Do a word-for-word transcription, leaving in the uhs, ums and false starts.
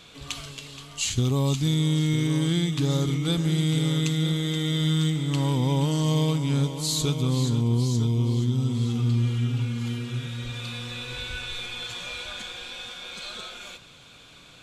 چرا دیگر نمی آید صدای